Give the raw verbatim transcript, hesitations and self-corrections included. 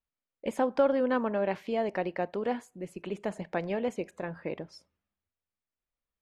Es autor de una monografía de caricaturas de ciclistas españoles y extranjeros.